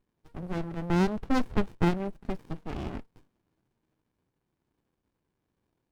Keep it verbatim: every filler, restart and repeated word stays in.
in seinem Roman Kurs des Daniels Christopher